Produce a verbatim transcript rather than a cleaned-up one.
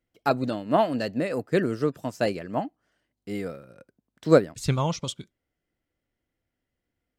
À bout d'un moment, on admet, ok, le jeu prend ça également, et euh, tout va bien. C'est marrant, je pense que